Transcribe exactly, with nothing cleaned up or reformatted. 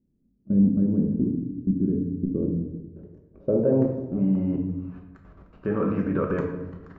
I, I might put cigarette because sometimes we cannot live without them.